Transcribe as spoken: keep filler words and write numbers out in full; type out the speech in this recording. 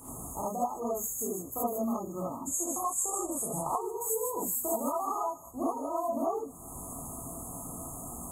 Uh, that was the, for the Mardi Gras. Is that still is it? Oh, yes, yes. But no, no, no, no.